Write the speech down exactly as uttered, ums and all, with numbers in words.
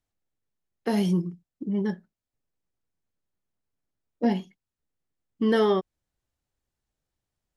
Ay, no. Ay, no.